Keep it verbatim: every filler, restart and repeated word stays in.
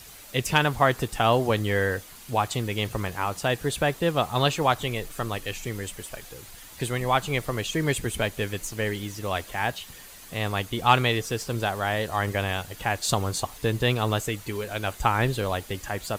it's kind of hard to tell when you're watching the game from an outside perspective, uh, unless you're watching it from like a streamer's perspective. Because when you're watching it from a streamer's perspective, it's very easy to like catch, and like the automated systems at Riot aren't gonna catch someone soft inting unless they do it enough times or like they type something